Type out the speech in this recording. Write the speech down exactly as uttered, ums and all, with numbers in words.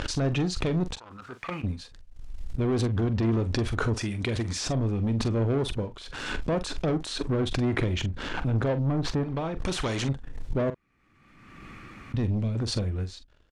sledges came the turn of the ponies. There was a good deal of difficulty in getting some of them into the horse box, but Oates rose to the occasion and got most in by persuasion, well in by the sailors.